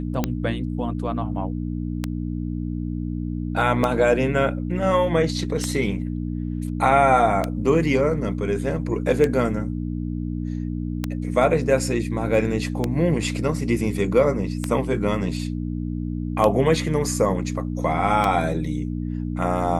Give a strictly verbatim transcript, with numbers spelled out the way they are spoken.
tão bem quanto a normal. A margarina, não, mas tipo assim, a Doriana, por exemplo, é vegana. Várias dessas margarinas comuns que não se dizem veganas são veganas. Algumas que não são, tipo a Qualy, a